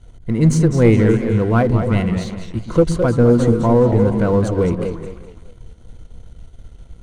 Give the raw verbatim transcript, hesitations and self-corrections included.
An instant later, and the light had vanished, eclipsed by those who followed in the fellow's wake.